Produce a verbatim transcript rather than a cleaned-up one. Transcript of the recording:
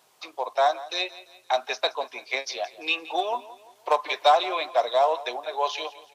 importante ante esta contingencia. Ningún propietario o encargado de un negocio